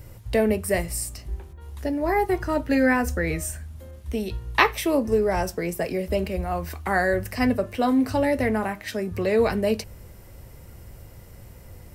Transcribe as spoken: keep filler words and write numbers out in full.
don't exist. Then why are they called blue raspberries? The actual blue raspberries that you're thinking of are kind of a plum colour, they're not actually blue, and they